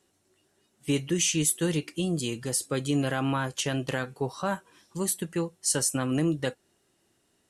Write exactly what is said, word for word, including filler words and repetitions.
Ведущий историк Индии господин Рамачандра Гуха выступил с основным докладом.